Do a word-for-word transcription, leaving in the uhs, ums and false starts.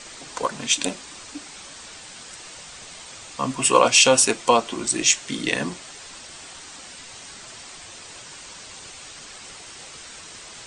pornește. Am pus-o la șase patruzeci P M.